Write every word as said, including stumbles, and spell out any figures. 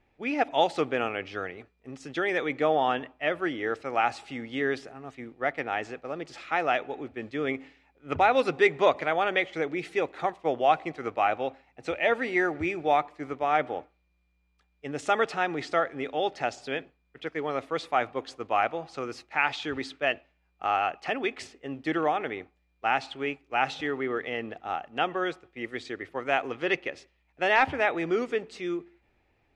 We have also been on a journey, and it's a journey that we go on every year for the last few years. I don't know if you recognize it, but let me just highlight what we've been doing. The Bible is a big book, and I want to make sure that we feel comfortable walking through the Bible, and so every year we walk through the Bible. In the summertime, we start in the Old Testament, particularly one of the first five books of the Bible. So this past year, we spent uh, ten weeks in Deuteronomy. Last week, last year, we were in uh, Numbers. The previous year before that, Leviticus. And then after that, we move into